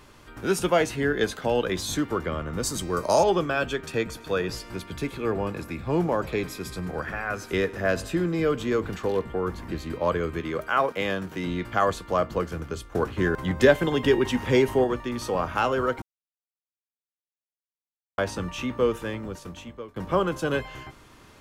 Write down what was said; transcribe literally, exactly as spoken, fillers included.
This device here is called a Super Gun, and this is where all the magic takes place. This particular one is the home arcade system, or has. It has two Neo Geo controller ports. It gives you audio, video out, and the power supply plugs into this port here. You definitely get what you pay for with these, so I highly recommend buy some cheapo thing with some cheapo components in it.